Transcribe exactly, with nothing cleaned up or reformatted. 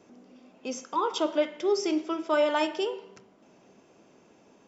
Is all chocolate too sinful for your liking?